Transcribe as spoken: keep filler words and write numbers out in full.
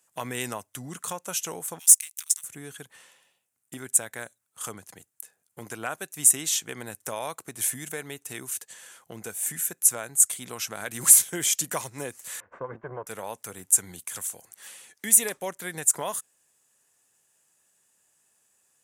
an mehr Naturkatastrophen, was gibt es noch früher? Ich würde sagen, kommt mit. Und erlebt, wie es ist, wenn man einen Tag bei der Feuerwehr mithilft und eine fünfundzwanzig Kilo schwere Ausrüstung anhat. So wie der Moderator jetzt am Mikrofon. Unsere Reporterin hat es gemacht.